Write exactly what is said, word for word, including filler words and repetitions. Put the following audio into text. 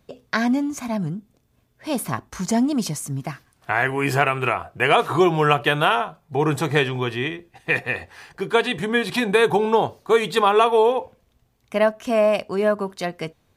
아는 사람은 회사 부장님이셨습니다. 아이고, 이 사람들아, 내가 그걸 몰랐겠나? 모른 척 해준 거지. 끝까지 비밀 지킨 내 공로 그거 잊지 말라고. 그렇게 우여곡절 끝